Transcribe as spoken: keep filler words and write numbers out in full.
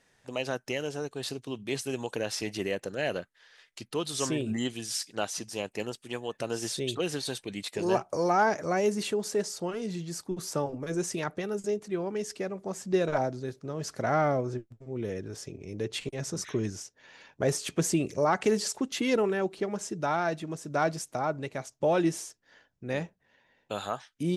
Mas Atenas era conhecida pelo berço da democracia direta, não era? Que todos os homens Sim, livres nascidos em Atenas podiam votar nas eleições, sim. todas as eleições políticas, né? Lá, lá, lá existiam sessões de discussão, mas assim, apenas entre homens que eram considerados, né, não escravos e mulheres, assim, ainda tinha essas coisas. Mas, tipo assim, lá que eles discutiram, né, o que é uma cidade, uma cidade-estado, né, que é as polis, né? Aham.